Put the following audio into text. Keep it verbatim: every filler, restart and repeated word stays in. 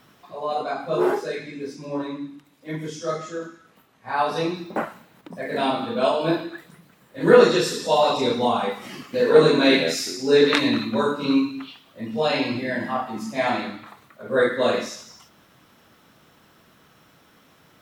a lot about public safety this morning, infrastructure, housing, economic development, and really just the quality of life that really makes living and working and playing here in Hopkins County a great place.